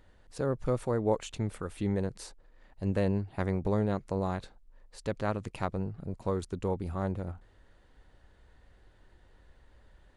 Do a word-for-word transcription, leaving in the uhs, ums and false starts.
Sarah Purfoy watched him for a few minutes, and then, having blown out the light, stepped out of the cabin and closed the door behind her.